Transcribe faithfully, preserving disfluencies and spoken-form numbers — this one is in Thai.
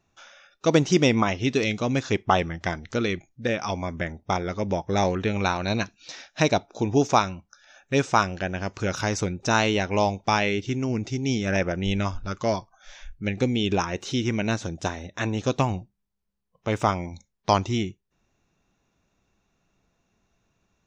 ก็เป็นที่ใหม่ๆที่ตัวเองก็ไม่เคยไปเหมือนกันก็เลยได้เอามาแบ่งปันแล้วก็บอกเล่าเรื่องราวนั้นน่ะให้กับคุณผู้ฟังได้ฟังกันนะครับเผื่อใครสนใจอยากลองไปที่นู่นที่นี่อะไรแบบนี้เนาะแล้วก็มันก็มีหลายที่ที่มันน่าสนใจอันนี้ก็ต้องไปฟังตอนที่